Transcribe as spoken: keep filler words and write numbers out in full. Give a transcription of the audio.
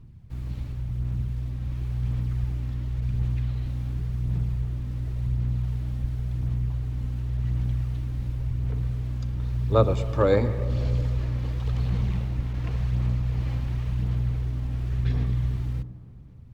Let us pray.